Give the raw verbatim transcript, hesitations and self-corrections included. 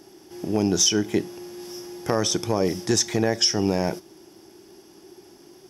when the circuit power supply disconnects from that,